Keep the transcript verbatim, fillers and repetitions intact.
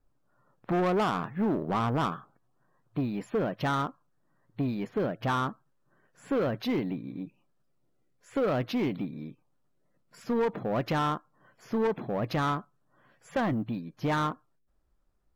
波腊入哇腊，底色扎，底色扎，色至里，色至里，娑婆扎，娑婆扎，散底迦。